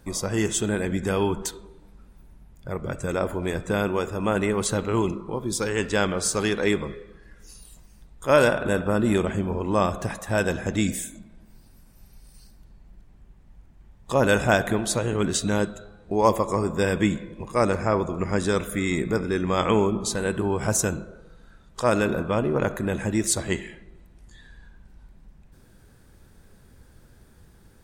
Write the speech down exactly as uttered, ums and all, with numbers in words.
في صحيح سنن أبي داود أربعة آلاف ومئتان وثمانية وسبعون، وفي صحيح الجامع الصغير أيضا. قال الألباني رحمه الله تحت هذا الحديث: قال الحاكم صحيح الإسناد ووافقه الذهبي، وقال الحافظ ابن حجر في بذل الماعون سنده حسن. قال الألباني ولكن الحديث صحيح.